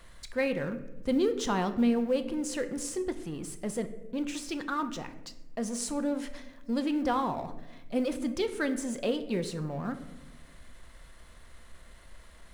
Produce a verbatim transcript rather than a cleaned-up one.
greater, the new child may awaken certain sympathies as an interesting object, as a sort of living doll. And if the difference is eight years or more,